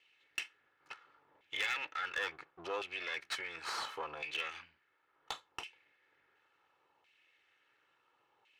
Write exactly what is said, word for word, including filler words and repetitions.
Yam and egg just be like twins for Naija.